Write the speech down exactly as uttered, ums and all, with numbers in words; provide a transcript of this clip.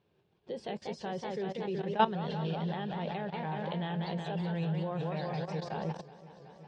This exercise proved to be predominantly an anti-aircraft and anti-submarine warfare exercise.